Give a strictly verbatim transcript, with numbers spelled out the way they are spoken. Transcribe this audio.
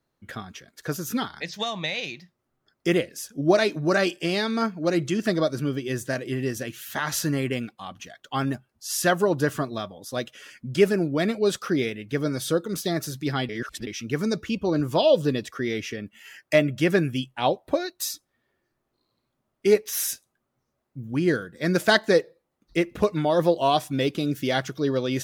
conscience, because it's not. It's well made. It is. What I what I am what I do think about this movie is that it is a fascinating object on several different levels. Like, given when it was created, given the circumstances behind its creation, given the people involved in its creation, and given the output, it's weird. And the fact that it put Marvel off making theatrically released